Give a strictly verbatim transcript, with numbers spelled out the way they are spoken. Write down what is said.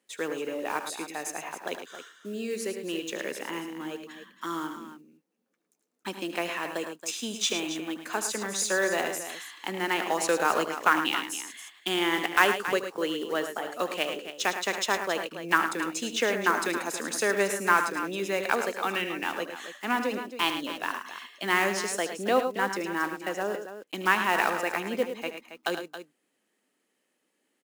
related aptitude tests. I had like music majors and like um I think I had like teaching and like customer service, and then I also got like finance. And I quickly was like, okay, check, check, check, like not doing teacher, not doing customer service, not doing music. I was like, oh, no, no, no, like I'm not doing any of that. And I was just like, nope, not doing that, because I was, in my head, I was like, I need to pick a, a